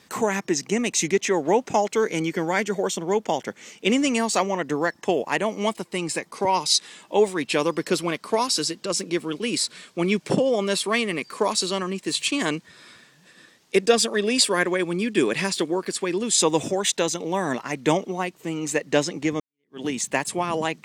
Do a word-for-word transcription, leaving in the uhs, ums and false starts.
crap is gimmicks. You get you a rope halter and you can ride your horse on a rope halter. Anything else, I want a direct pull. I don't want the things that cross over each other, because when it crosses, it doesn't give release. When you pull on this rein and it crosses underneath his chin, it doesn't release right away when you do. It has to work its way loose, so the horse doesn't learn. I don't like things that doesn't give him release. That's why I like